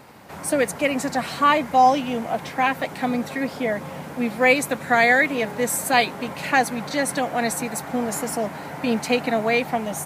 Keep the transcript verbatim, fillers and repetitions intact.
So it's getting such a high volume of traffic coming through here. We've raised the priority of this site because we just don't want to see this Punas thistle being taken away from this